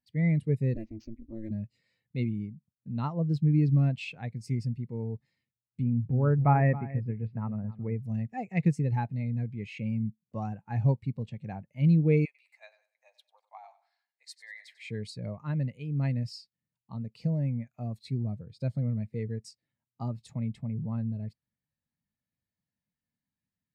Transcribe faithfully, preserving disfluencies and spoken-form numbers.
experience with it. I think some people are going to maybe not love this movie as much. I could see some people being bored by it because they're just not on its wavelength. I, I could see that happening, and that would be a shame, but I hope people check it out anyway because I think that's a worthwhile experience for sure. So I'm an A minus on The Killing of Two Lovers. Definitely one of my favorites of twenty twenty-one that I've